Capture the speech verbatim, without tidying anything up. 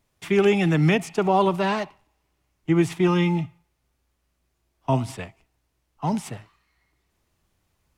feeling in the midst of all of that, he was feeling homesick. Homesick.